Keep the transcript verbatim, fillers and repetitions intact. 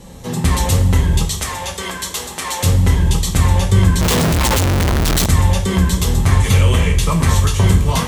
In L A, some restrictions apply.